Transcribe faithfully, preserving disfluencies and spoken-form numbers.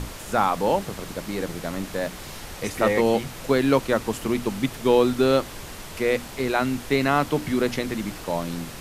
Szabo, per farti capire, praticamente è stato quello che ha costruito BitGold, che è l'antenato più recente di Bitcoin.